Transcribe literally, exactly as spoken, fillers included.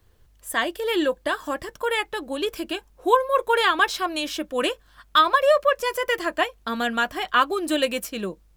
সাইকেলের লোকটা হঠাৎ করে একটা গলি থেকে হুড়মুড় করে আমার সামনে এসে পড়ে আমারই ওপর চেঁচাতে থাকায় আমার মাথায় আগুন জ্বলে গেছিল।